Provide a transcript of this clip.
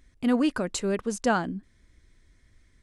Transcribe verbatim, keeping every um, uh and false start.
In a week or two it was done.